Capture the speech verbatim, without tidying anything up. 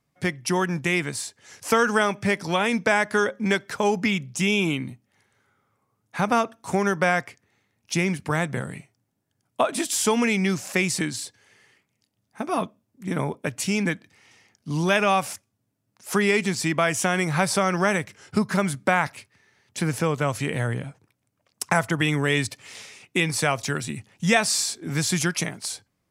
pick Jordan Davis. Third round pick linebacker Nakobe Dean. How about cornerback James Bradbury? Oh, just so many new faces. How about, you know, a team that led off free agency by signing Hassan Reddick, who comes back to the Philadelphia area after being raised in South Jersey. Yes, this is your chance